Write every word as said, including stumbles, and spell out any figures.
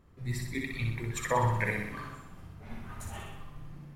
biscuit into strong drink.